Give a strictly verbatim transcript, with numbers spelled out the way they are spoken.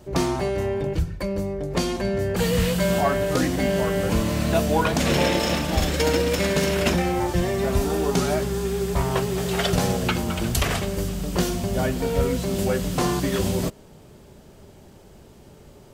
R three compartment. That board excavation. Got a roller rack. Guys, the hose is way from the field.